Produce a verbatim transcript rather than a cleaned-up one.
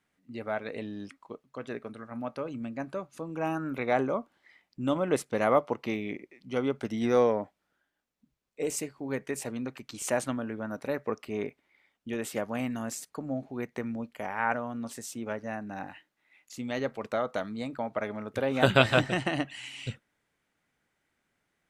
llevar el co- coche de control remoto y me encantó. Fue un gran regalo. No me lo esperaba porque yo había pedido ese juguete sabiendo que quizás no me lo iban a traer porque yo decía, bueno, es como un juguete muy caro, no sé si vayan a, si me haya portado tan bien como para que me lo traigan.